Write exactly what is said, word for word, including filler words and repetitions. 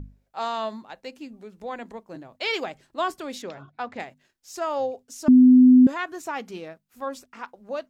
Um, I think he was born in Brooklyn, though. Anyway, long story short. Okay, so so you have this idea. First, how, what